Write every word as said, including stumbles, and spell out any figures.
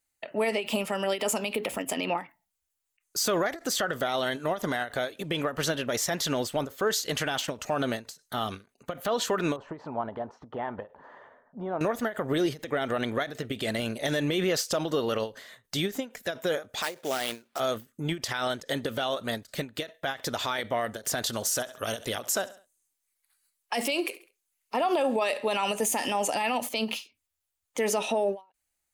where they came from really doesn't make a difference anymore. So right at the start of Valorant, North America, being represented by Sentinels, won the first international tournament, um, but fell short in the most recent one against Gambit. You know, North America really hit the ground running right at the beginning, and then maybe has stumbled a little. Do you think that the pipeline of new talent and development can get back to the high bar that Sentinels set right at the outset? I think, I don't know what went on with the Sentinels, and I don't think there's a whole lot